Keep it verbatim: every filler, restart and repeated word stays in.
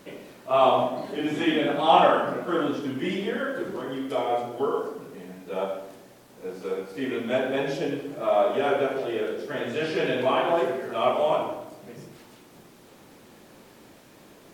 Um, it is an honor and a privilege to be here to bring you God's Word. And uh, as uh, Stephen mentioned, uh, yeah, definitely a transition in my life. You're not on.